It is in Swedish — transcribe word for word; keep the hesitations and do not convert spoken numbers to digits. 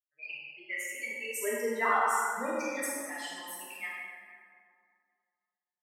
for me because you can use LinkedIn Jobs. LinkedIn is professionals. You can't